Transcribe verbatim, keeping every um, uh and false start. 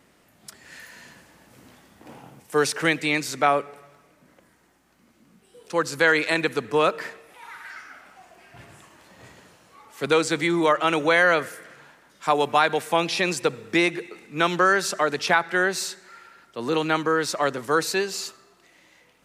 First Corinthians is about towards the very end of the book. For those of you who are unaware of how a Bible functions, the big numbers are the chapters, the little numbers are the verses.